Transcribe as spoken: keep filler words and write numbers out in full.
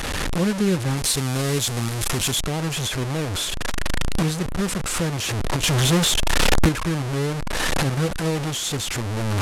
One of the events in May's life which astonishes her most is the perfect friendship which exists between her and her eldest sister-in-law.